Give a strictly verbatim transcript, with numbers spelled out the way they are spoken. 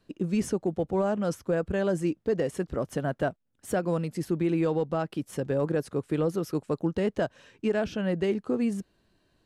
visoku popularnost koja prelazi pedeset procenata. Sagovornici su bili Jovo Bakić sa Beogradskog filozofskog fakulteta i Raša Nedeljkov iz